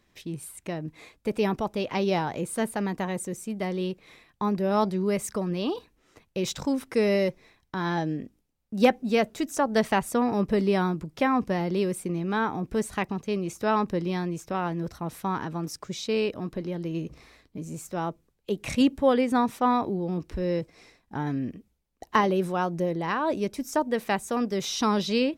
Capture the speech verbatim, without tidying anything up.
puisque tu étais importé ailleurs. Et ça, ça m'intéresse aussi d'aller en dehors d'où est-ce qu'on est. Et je trouve que euh, y a, y a toutes sortes de façons. On peut lire un bouquin, on peut aller au cinéma, on peut se raconter une histoire, on peut lire une histoire à notre enfant avant de se coucher, on peut lire les, les histoires écrites pour les enfants ou on peut euh, aller voir de l'art. Il y a toutes sortes de façons de changer